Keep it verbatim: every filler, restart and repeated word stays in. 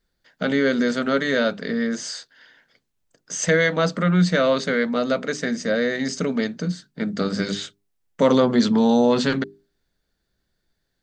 A nivel de sonoridad es, se ve más pronunciado, se ve más la presencia de instrumentos, entonces por lo mismo se